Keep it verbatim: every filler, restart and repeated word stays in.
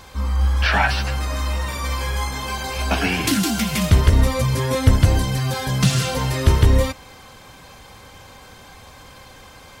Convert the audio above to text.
Trust. Believe.